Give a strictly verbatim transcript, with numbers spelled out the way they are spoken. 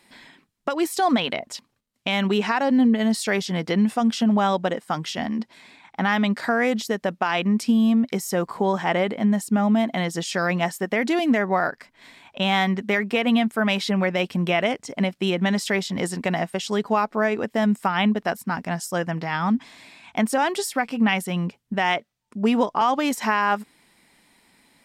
But we still made it. And we had an administration. It didn't function well, but it functioned. And I'm encouraged that the Biden team is so cool-headed in this moment and is assuring us that they're doing their work and they're getting information where they can get it. And if the administration isn't going to officially cooperate with them, fine, but that's not going to slow them down. And so I'm just recognizing that we will always have